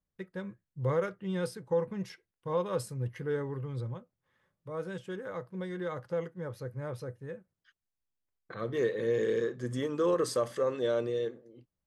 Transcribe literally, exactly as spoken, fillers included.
Gerçekten baharat dünyası korkunç pahalı aslında kiloya vurduğun zaman. Bazen şöyle aklıma geliyor aktarlık mı yapsak ne yapsak diye. Abi e, dediğin doğru, safran yani